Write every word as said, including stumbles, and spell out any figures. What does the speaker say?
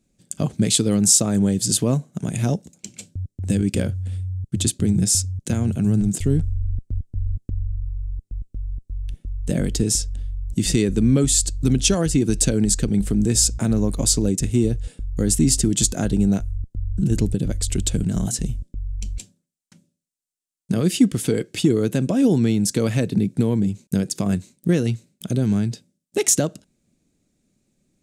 Oh, make sure they're on sine waves as well. That might help. There we go. We just bring this down and run them through. There it is. You see the most, the majority of the tone is coming from this analog oscillator here, whereas these two are just adding in that little bit of extra tonality. Now, if you prefer it pure, then by all means go ahead and ignore me. No, it's fine. Really, I don't mind. Next up,